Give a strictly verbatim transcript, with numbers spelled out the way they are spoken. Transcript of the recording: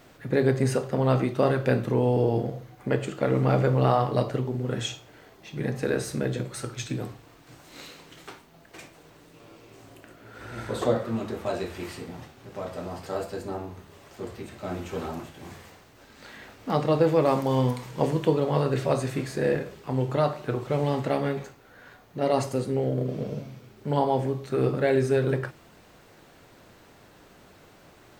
Ne pregătim săptămâna viitoare pentru meciuri care mai avem la, la Târgu Mureș și bineînțeles mergem cu să câștigăm. Au fost foarte multe faze fixe de partea noastră. Astăzi n-am fructificat niciuna, nu știu. Da, într-adevăr, am uh, avut o grămadă de faze fixe, am lucrat, le lucrăm la antrenament, dar astăzi nu, nu am avut realizările